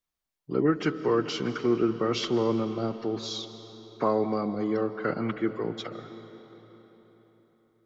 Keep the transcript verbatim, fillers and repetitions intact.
Liberty ports included Barcelona, Naples, Palma, Majorca and Gibraltar.